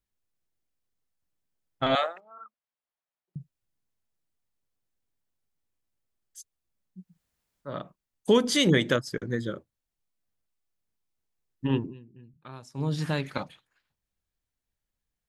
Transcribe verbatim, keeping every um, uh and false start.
Ah,あ、高知にはいたんですよね、じゃあ。うんうんうん。あ、その時代か。